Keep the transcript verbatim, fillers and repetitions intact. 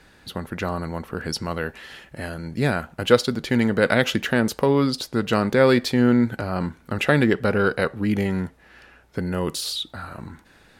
There's one for John and one for his mother. And yeah, adjusted the tuning a bit. I actually transposed the John Daly tune. Um, I'm trying to get better at reading the notes um,